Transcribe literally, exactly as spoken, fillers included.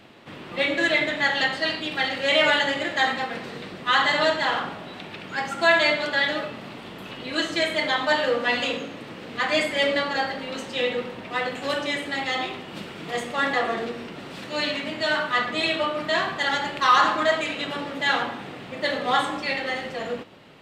రెండు రెండున్నర లక్షలకి మళ్ళీ వేరే వాళ్ళ దగ్గర తనఖా పెడుతుంది. ఆ తర్వాత అబ్స్కాండ్ అయిపోతాడు. యూజ్ చేసే నంబర్లు మళ్ళీ అదే సేమ్ నెంబర్ అతను యూజ్ చేయడు. వాళ్ళు ఫోన్ చేసినా కానీ రెస్పాండ్ అవ్వడు. సో ఈ విధంగా అద్దె ఇవ్వకుండా తర్వాత కారు కూడా తిరిగి ఇవ్వకుండా ఇతను మోసం చేయడం అనేది జరుగుతుంది.